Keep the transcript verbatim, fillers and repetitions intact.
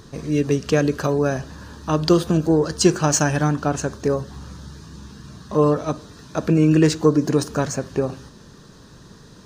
ये भाई क्या लिखा हुआ है। आप दोस्तों को अच्छे खासा हैरान कर सकते हो और अप, अपनी इंग्लिश को भी दुरुस्त कर सकते हो।